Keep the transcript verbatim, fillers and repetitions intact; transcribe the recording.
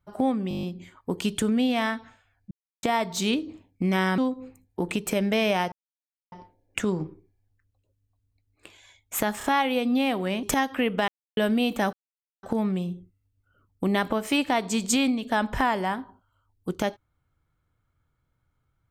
kumi ukitumia jaji na ukitembea tu. Safari yenyewe takriban kilomita kumi. Unapofika jijini Kampala uta